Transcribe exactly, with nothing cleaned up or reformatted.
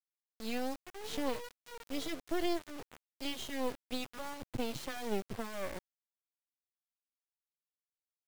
you should you should put in you should be more patient with her.